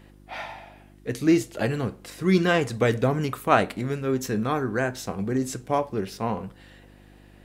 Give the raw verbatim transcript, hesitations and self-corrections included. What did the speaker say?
at least, I don't know, Three Nights by Dominic Fike, even though it's not a rap song, but it's a popular song.